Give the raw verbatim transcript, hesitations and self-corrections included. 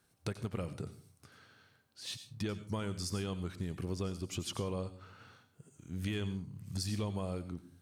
Tak naprawdę. Ja mając znajomych, nie wiem, prowadząc do przedszkola, wiem z iloma